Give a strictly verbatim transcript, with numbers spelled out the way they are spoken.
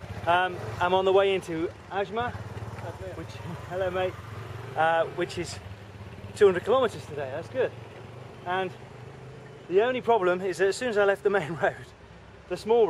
Um, I'm on the way into Ajmer, which, hello mate, uh, which is two hundred kilometres today. That's good. And the only problem is that as soon as I left the main road, the small